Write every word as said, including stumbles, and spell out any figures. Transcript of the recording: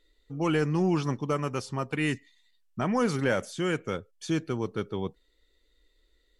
более нужным, куда надо смотреть. На мой взгляд, все это, все это вот это вот